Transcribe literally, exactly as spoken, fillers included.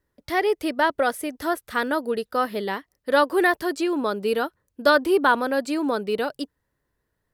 ଏଠାରେ ଥିବା ପ୍ରସିଦ୍ଧ ସ୍ଥାନଗୁଡ଼ିକ ହେଲା ରଘୁନାଥଜୀଉ ମନ୍ଦିର, ଦଧିବାମନଜୀଉ ମନ୍ଦିର ଇ